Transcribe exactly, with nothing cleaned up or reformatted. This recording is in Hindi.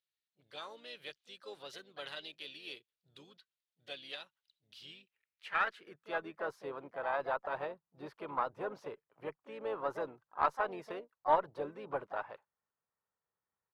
गांव में व्यक्ति को वजन बढ़ाने के लिए दूध, दलिया, घी, छाछ इत्यादि का सेवन कराया जाता है, जिसके माध्यम से व्यक्ति में वजन आसानी से और जल्दी बढ़ता है।